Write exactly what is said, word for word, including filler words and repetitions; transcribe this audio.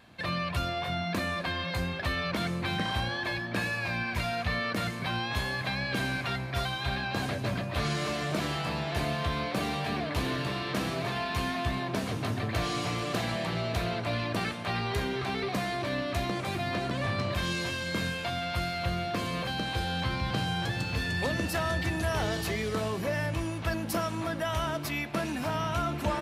ที่เราเห็นเป็นธรรมดาที่ปัญหาความ